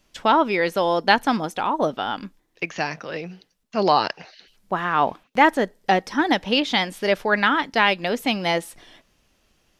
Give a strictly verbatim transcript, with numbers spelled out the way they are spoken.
twelve years old, that's almost all of them. Exactly. It's a lot. Wow. That's a, a ton of patients that if we're not diagnosing this